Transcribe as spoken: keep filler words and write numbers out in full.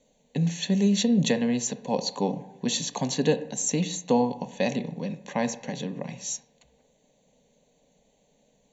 Inflation generally supports gold, which is considered a safe store of value when price pressure rises.